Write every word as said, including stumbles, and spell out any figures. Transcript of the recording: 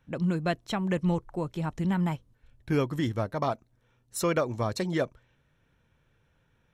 động nổi bật trong đợt một của kỳ họp thứ năm này. Thưa quý vị và các bạn, sôi động và trách nhiệm.